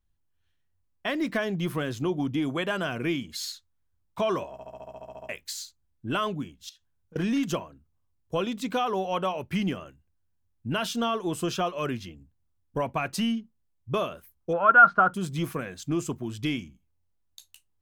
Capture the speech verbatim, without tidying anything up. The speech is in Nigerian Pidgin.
Any kind difference no go dey whether na race, color, sex, language, religion, political or other opinion, national or social origin, property, birth, or other status difference no suppose dey.